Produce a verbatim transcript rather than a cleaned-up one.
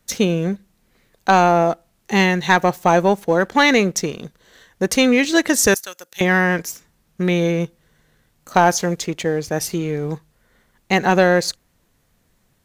team uh, and have a five oh four planning team. The team usually consists of the parents, me, classroom teachers, S E U, and others.